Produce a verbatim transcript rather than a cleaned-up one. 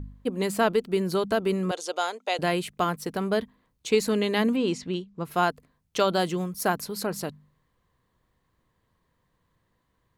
इब्न साबित बिन जोता बिन मरज़बान पैदाइश पाँच सितंबर छः सौ निन्यानवे ईस्वी, वफ़ात चौदह जून सात सौ सड़सठ।